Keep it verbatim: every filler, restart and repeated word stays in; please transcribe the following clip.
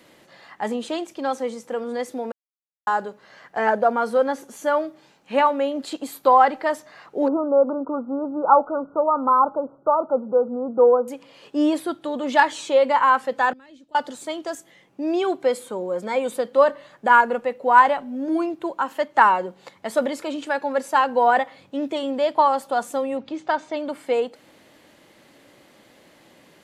As enchentes que nós registramos nesse momento uh, do Amazonas são realmente históricas. O Rio Negro, inclusive, alcançou a marca histórica de dois mil e doze e isso tudo já chega a afetar mais de quatrocentas mil pessoas, né? E o setor da agropecuária muito afetado. É sobre isso que a gente vai conversar agora, entender qual é a situação e o que está sendo feito.